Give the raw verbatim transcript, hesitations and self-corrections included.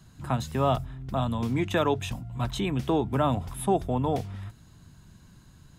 関しては、まあ、あのミューチュアルオプション、まあ、チームとブラウン双方の